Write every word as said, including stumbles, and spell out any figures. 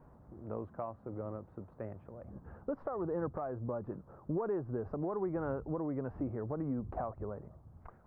those costs have gone up substantially. Let's start with the enterprise budget. What is this? I mean, what are we gonna what are we gonna see here? What are you calculating?